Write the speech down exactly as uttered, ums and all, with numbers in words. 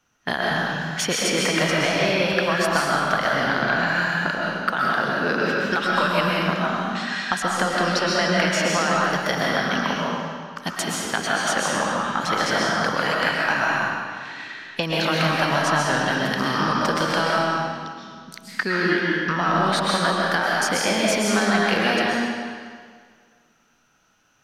Sieltä käsin ei vastaanottajan nahkoihin asettautumisen merkeissä, vaan etenee niin kuin, että sitten se oma asia sanottu ehkä ei niin rakentava sävyinen, mutta tota, kyllä mä uskon, että se ensimmäinen kevät